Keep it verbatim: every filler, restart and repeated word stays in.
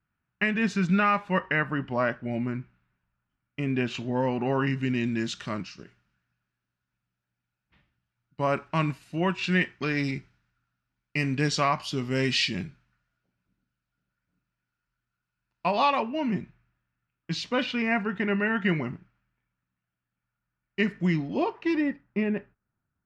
And this is not for every black woman in this world or even in this country. But unfortunately, in this observation, a lot of women, especially African American women, if we look at it in